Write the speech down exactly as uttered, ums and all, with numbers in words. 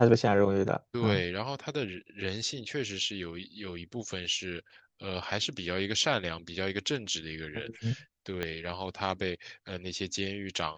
它是现实主义的。对，然后他的人人性确实是有有一部分是，呃，还是比较一个善良、比较一个正直的一个人。对，然后他被呃那些监狱长